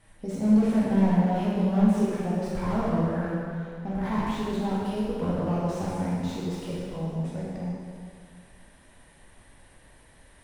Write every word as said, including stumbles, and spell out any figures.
This indifferent manner may have been one secret of his power over her, and perhaps she was not capable of all the suffering she was capable of inflicting.